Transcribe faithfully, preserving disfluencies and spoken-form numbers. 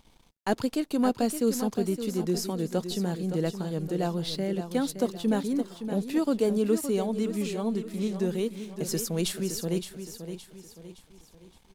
Après quelques mois Après passés quelques au centre d'études et de soins de tortues marines de l'aquarium de La Rochelle, quinze tortues marines ont pu regagner l'océan début juin depuis l'île de Ré. Elles se sont échouées sur les